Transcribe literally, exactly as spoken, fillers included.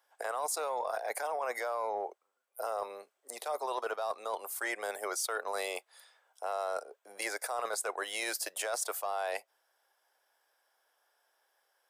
And also, I kind of want to go, um, you talk a little bit about Milton Friedman, who is certainly uh, these economists that were used to justify